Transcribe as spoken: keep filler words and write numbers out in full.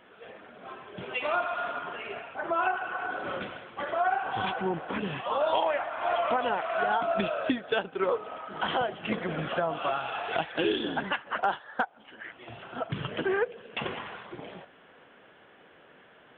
Oh, pana. Oh ya, pana. Ya bisa drop. Lagi kebiasaan pak.